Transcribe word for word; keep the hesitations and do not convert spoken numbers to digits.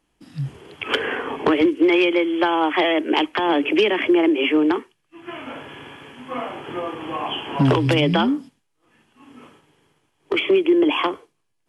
وعندنا يا لاله معلقه كبيره خميره معجونه وبيضه وسميد الملحه